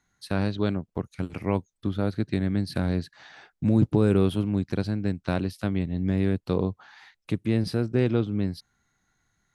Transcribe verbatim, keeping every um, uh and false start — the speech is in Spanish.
¿sabes? Bueno, porque el rock, tú sabes que tiene mensajes muy poderosos, muy trascendentales también en medio de todo. ¿Qué piensas de los mensajes